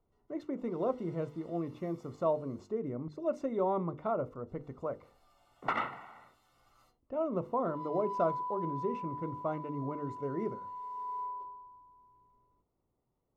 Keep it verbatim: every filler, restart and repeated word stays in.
Makes me think lefty has the only chance of solving the stadium, so let's say Yoan Moncada for a pick to click. Down on the farm, the White Sox organization couldn't find any winners there either.